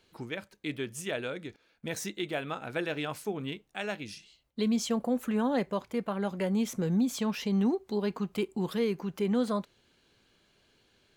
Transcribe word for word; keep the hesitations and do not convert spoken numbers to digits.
découverte et de dialogue. Merci également à Valérian Fournier à la régie. L'émission Confluent est portée par l'organisme Mission Chez nous pour écouter ou réécouter nos entretiens.